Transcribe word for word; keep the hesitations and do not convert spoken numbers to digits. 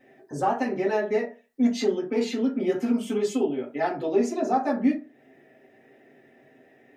Zaten genelde üç yıllık, beş yıllık bir yatırım süresi oluyor. Yani dolayısıyla zaten büyük